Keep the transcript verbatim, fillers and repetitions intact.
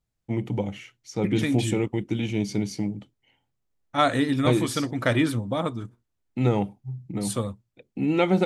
muito baixo, sabe? Ele Entendi. funciona com inteligência nesse mundo. Ah, ele não funciona Mas, com carisma, o bardo? não, não. Só. Na verdade,